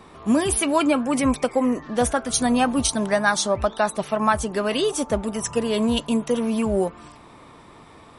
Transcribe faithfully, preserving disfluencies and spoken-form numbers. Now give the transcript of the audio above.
Мы сегодня будем в таком достаточно необычном для нашего подкаста формате говорить. Это будет скорее не интервью